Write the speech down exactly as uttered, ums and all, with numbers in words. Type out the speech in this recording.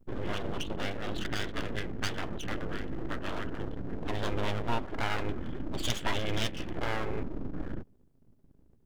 Most of the way around, so guys, that would be that was really, really, really cool. It was unbelievable. Um, it's just very unique. Um,